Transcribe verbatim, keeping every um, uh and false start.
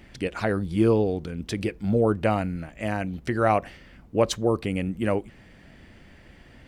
to get higher yield and to get more done and figure out what's working. And, you know,